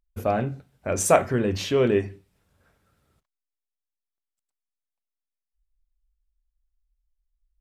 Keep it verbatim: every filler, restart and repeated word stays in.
Fan? That's sacrilege, surely.